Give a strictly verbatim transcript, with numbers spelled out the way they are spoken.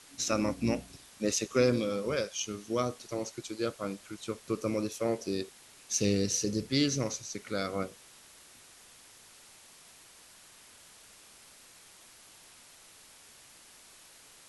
ça maintenant. Mais c'est quand même, euh, ouais, je vois totalement ce que tu veux dire par une culture totalement différente et c'est c'est des paysans, ça c'est clair, ouais.